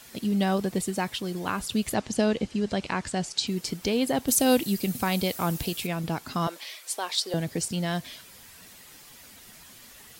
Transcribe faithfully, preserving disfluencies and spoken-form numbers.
let you know that this is actually last week's episode. If you would like access to today's episode, you can find it on patreon.com slash Sedona Christina.